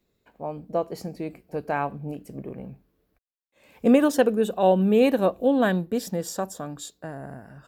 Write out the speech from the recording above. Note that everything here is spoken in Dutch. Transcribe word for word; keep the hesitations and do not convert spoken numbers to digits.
Want dat is natuurlijk totaal niet de bedoeling. Inmiddels heb ik dus al meerdere online business satsangs uh,